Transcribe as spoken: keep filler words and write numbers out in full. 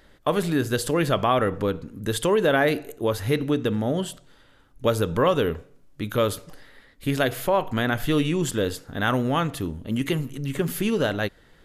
Obviously, the story's about her, but the story that I was hit with the most was the brother, because he's like, fuck, man, I feel useless and I don't want to. And you can you can feel that. Like,